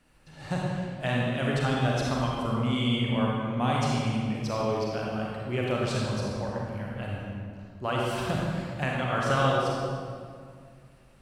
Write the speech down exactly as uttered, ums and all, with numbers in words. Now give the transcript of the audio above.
And every time that's come up for me or my team, it's always been like, we have to understand what's important here. And life and ourselves